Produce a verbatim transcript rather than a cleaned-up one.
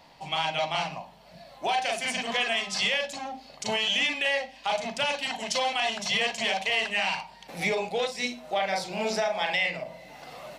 maandamano. Wacha sisi tukae na nchi yetu, tuilinde, hatutaki kuchoma nchi yetu ya Kenya. Viongozi wanazungumza maneno.